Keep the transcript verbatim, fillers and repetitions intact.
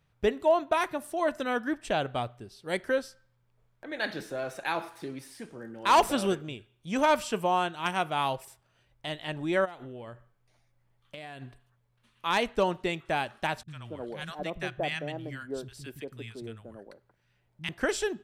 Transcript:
been going back and forth in our group chat about this, right, Chris? I mean, not just us. Alf, too. He's super annoying. Alf is with me. You have Siobhan. I have Alf. And, and we are at war. And I don't think that that's going to work. work. I don't, I don't think, think that, that Bam and Yurt specifically, specifically is going to work. work. And Christian